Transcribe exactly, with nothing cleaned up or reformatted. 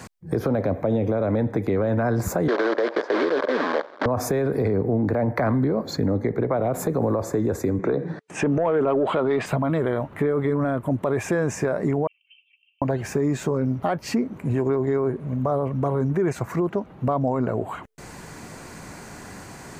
Es una campaña claramente que va en alza y yo creo que hay que seguir el ritmo. No hacer eh, un gran cambio, sino que prepararse como lo hace ella siempre. Se mueve la aguja de esa manera. Creo que una comparecencia igual a la que se hizo en Archi, yo creo que va, va a rendir esos frutos, va a mover la aguja.